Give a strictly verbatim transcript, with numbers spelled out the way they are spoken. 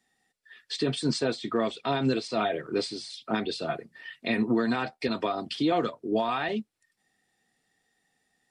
Stimson says to Groves, I'm the decider. This is, I'm deciding. And we're not going to bomb Kyoto. Why?